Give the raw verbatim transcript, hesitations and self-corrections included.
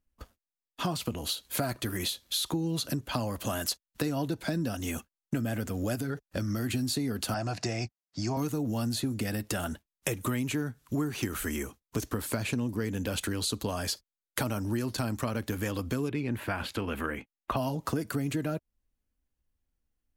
Hospitals, factories, schools, and power plants, they all depend on you. No matter the weather, emergency, or time of day, you're the ones who get it done. At Grainger, we're here for you with professional-grade industrial supplies. Count on real-time product availability and fast delivery. Call click grainger dot com.